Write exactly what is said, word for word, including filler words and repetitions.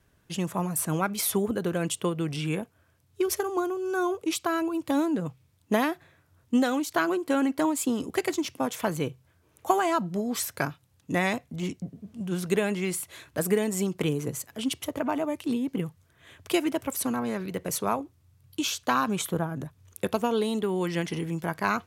de informação absurda durante todo o dia e o ser humano não está aguentando, né? Não está aguentando. Então, assim, o que, é que a gente pode fazer? Qual é a busca, né, de, dos grandes, das grandes empresas? A gente precisa trabalhar o equilíbrio. Porque a vida profissional e a vida pessoal está misturada. Eu estava lendo hoje, antes de vir para cá,